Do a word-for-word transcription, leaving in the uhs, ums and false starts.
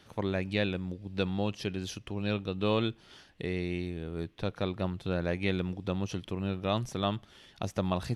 כבר להגיע למוקדמות של איזשהו טורניר גדול, יותר קל גם, אתה יודע, להגיע למוקדמות של טורניר גרנד סלאם, אז אתה מלחיץ